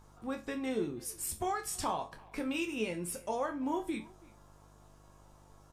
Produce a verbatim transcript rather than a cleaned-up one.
with the news, sports talk, comedians, or movie